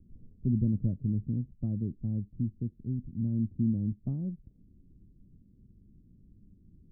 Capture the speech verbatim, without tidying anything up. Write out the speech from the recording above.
For the Democrat commissioners, five eight five, two six eight, nine two nine five.